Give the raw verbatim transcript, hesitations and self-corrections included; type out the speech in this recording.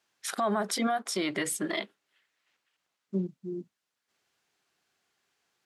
そう、まちまちですね。うんうん。